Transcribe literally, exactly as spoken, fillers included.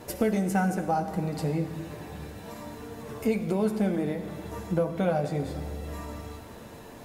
Expert इंसान से बात करनी चाहिए। एक दोस्त है मेरे, डॉक्टर आशीष।